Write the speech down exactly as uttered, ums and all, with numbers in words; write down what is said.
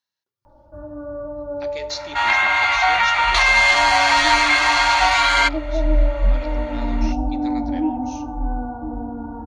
Aquests tipus d'infeccions també són comuns als pacients com ara tornados i terratrèmols.